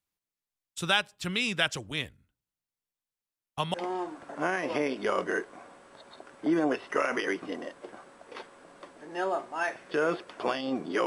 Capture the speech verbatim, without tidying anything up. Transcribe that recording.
So that, to me, that's a win. A I hate yogurt, even with strawberries in it. Vanilla, my... Just plain yogurt.